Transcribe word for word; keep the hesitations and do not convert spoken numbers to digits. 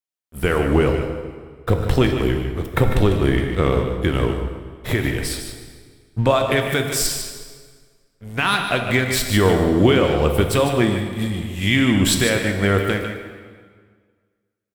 their will. Completely, completely, uh, you know, hideous. But if it's not against your will, if it's only you standing there thinking,